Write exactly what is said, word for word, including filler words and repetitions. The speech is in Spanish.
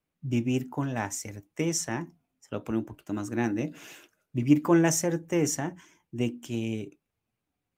vivir con la certeza, se lo voy a poner un poquito más grande, vivir con la certeza de que